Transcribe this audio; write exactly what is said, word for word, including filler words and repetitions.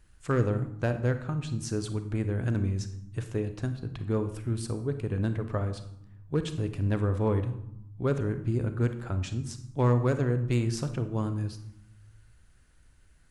Further, that their consciences would be their enemies if they attempted to go through so wicked an enterprise, which they can never avoid, whether it be a good conscience, or whether it be such a one as